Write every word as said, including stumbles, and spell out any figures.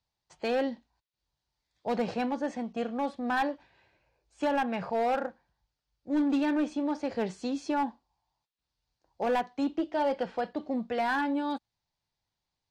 pastel, o dejemos de sentirnos mal si a lo mejor un día no hicimos ejercicio, o la típica de que fue tu cumpleaños